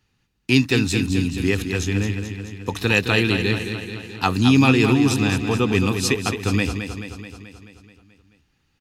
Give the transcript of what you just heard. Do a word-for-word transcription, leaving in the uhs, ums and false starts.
Intenzivní dvě vteřiny, po které tajili dech a vnímali různé podoby noci a tmy.